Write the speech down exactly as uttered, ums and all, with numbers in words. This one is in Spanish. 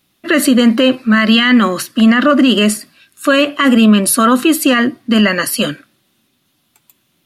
El presidente Mariano Ospina Rodríguez fue agrimensor oficial de la nación.